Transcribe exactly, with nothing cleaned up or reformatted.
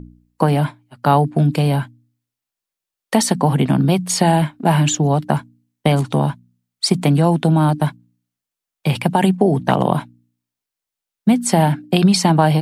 ja kaupunkeja. Tässä kohdin on metsää, vähän suota, peltoa, sitten joutomaata, ehkä pari puutaloa. Metsää ei missään vaiheessa